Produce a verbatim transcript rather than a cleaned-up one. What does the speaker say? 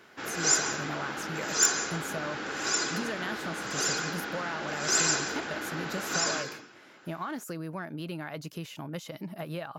suicide in the last year. And so these are national statistics. We just bore out what I was seeing on campus. And it just felt like, you know, honestly, we weren't meeting our educational mission at Yale.